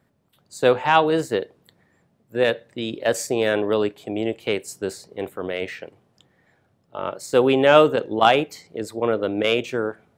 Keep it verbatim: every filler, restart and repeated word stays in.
So how is it that the S C N really communicates this information? Uh, so we know that light is one of the major